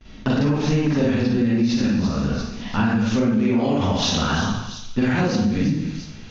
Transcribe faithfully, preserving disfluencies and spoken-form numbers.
I don't think there has been any stepmother, and I'm afraid we all hostile. There hasn't been.